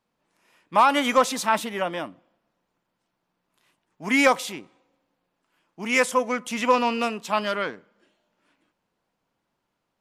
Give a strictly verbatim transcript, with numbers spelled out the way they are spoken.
만일 이것이 사실이라면 우리 역시 우리의 속을 뒤집어 놓는 자녀를